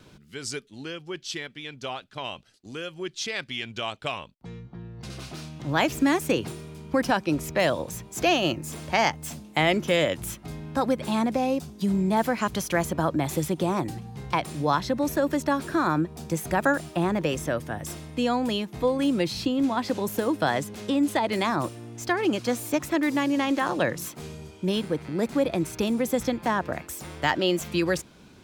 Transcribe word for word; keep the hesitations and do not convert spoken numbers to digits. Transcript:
Visit live with champion dot com. live with champion dot com. Life's messy. We're talking spills, stains, pets, and kids. But with Anababe, you never have to stress about messes again. At washable sofas dot com, discover Anababe sofas, the only fully machine-washable sofas inside and out, starting at just six hundred ninety-nine dollars. Made with liquid and stain-resistant fabrics. That means fewer